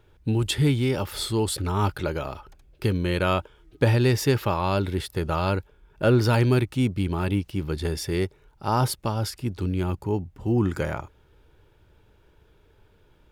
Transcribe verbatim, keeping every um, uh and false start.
مجھے یہ افسوسناک لگا کہ میرا پہلے سے فعال رشتہ دار الزائمر کی بیماری کی وجہ سے آس پاس کی دنیا کو بھول گیا۔